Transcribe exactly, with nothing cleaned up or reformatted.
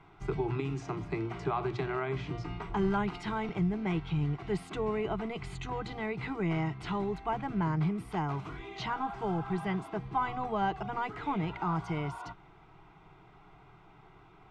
that will mean something to other generations. A lifetime in the making, the story of an extraordinary career told by the man himself. Channel four presents the final work of an iconic artist.